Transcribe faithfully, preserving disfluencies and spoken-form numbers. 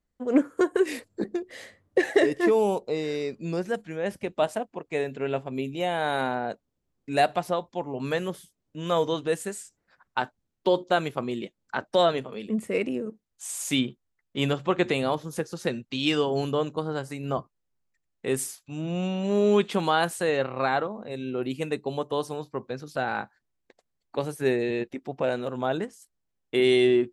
Uno. De hecho, eh, no es la primera vez que pasa porque dentro de la familia le ha pasado por lo menos una o dos veces a toda mi familia, a toda mi familia. ¿En serio? Sí, y no es porque tengamos un sexto sentido, un don, cosas así, no. Es mucho más eh, raro el origen de cómo todos somos propensos a cosas de tipo paranormales. Eh,